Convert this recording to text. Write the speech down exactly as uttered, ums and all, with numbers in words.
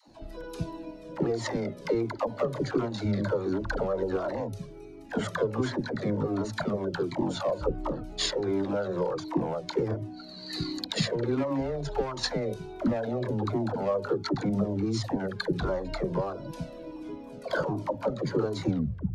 में से एक अपर पिछड़ा झील का विजिट करवाने जा रहे हैं। इस कद्दू से तकरीबन दस किलोमीटर की मुसाफत पर शंग्रीला रिजॉर्ट वाक़ है। शंग्रीला मेन स्पॉट से गाड़ियों की बुकिंग करवा कर तकरीबन बीस मिनट के ड्राइव के बाद हम अपर पिछड़ा झील